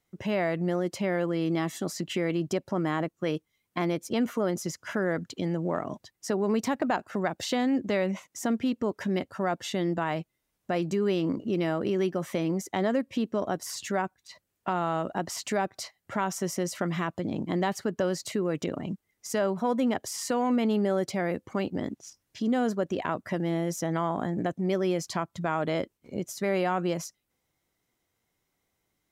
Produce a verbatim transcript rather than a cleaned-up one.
prepared militarily, national security, diplomatically, and its influence is curbed in the world. So when we talk about corruption, there some people commit corruption by by doing, you know, illegal things, and other people obstruct uh, obstruct processes from happening, and that's what those two are doing. So holding up so many military appointments, he knows what the outcome is, and all, and that Milley has talked about it. It's very obvious.